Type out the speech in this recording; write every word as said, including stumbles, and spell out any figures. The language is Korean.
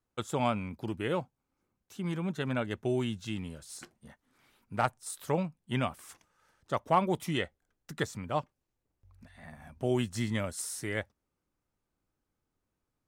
결성한 그룹이에요. 팀 이름은 재미나게 보이지니어스. 예. Not strong enough. 자, 광고 뒤에 듣겠습니다. 네, 보이지니어스의